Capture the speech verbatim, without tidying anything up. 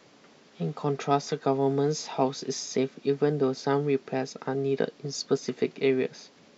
In contrast the Government's house is safe even though some repairs are needed in specific areas